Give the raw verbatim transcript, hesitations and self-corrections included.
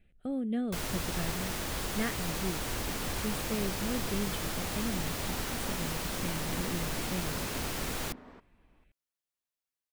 Oh no, said the gardener, not in the least, since there is no danger that anyone can possibly understand what you are saying.